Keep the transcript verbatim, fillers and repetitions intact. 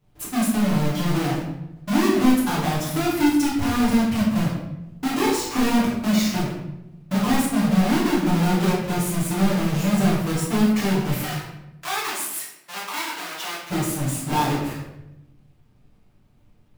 Inside Nigeria, we met about four hundred fifty thousand people. It is strange issue because it be one of the major places where we use am for state trade before. First, I come from places like